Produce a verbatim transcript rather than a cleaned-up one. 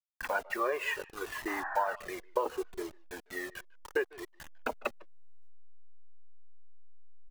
Graduation received widely positive reviews from critics.